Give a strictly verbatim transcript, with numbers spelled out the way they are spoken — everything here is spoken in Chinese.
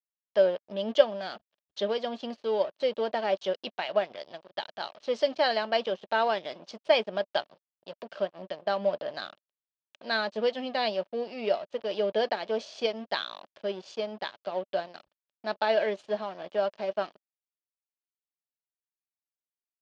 的民众呢，指挥中心说最多大概只有一百万人能够打到，所以剩下的两百九十八万人，你是再怎么等也不可能等到莫德纳。那指挥中心当然也呼吁哦，这个有得打就先打哦，可以先打高端了。那八月二十四号呢就要开放